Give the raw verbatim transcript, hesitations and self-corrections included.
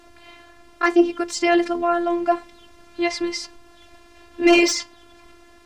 I think you could stay a little while longer. Yes, miss. Miss.